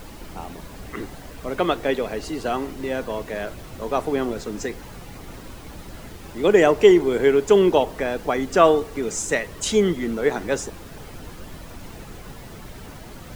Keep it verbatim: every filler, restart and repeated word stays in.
啊！我哋今日繼續係思想呢一個嘅路加福音嘅信息。如果你有機會去到中國嘅貴州叫石遷縣旅行嘅時候，